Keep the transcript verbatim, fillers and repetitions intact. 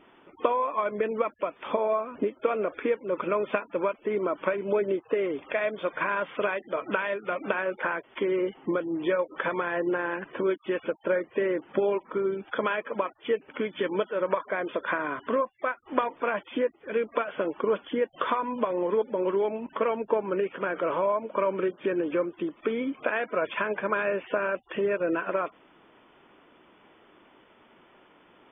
โตอ่อนเป็นวัปทอนิต้นละเพียบในขนมศตวรรษที่มาไพ่มวยนิเตแกมสขาสไลด์ดอกได้ดอกได้ทาเกมันยกขมายนาทวีเจสตรเตโปลคือขมายขบับเชิดคือเจมัตระบอกแกมสขาปลุกปะเบาประเชิดหรือปะสังครุเชิดคอมบังรวบบังรวมกรมกรมมันนี่ขมายกระหอมกรมริเจนยมตีปีแต่ประชังขมายสาเทรณรัฐ